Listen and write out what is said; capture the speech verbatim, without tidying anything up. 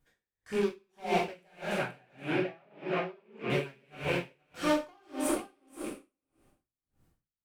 คือพอเป็นการรักษาแบบนี้แล้วเรา